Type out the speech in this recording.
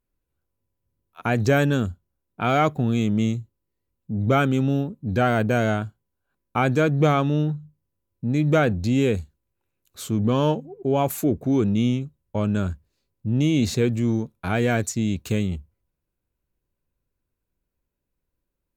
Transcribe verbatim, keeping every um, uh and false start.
Ajá náà, arákùnrin mi, gbá mi mú dáradára. Ajá gbá a mú nígbà díẹ̀, ṣùgbọ́n ó wá fò kúrò ní ọ̀nà ní ìṣẹ́jú àáyá ti ìkẹyìn.